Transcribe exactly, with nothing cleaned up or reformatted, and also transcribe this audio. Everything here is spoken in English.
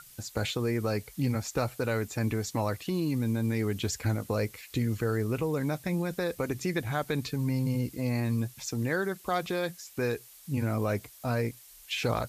especially like, you know, stuff that I would send to a smaller team and then they would just kind of like do very little or nothing with it. But it's even happened to me in some narrative projects that, you know, like I shot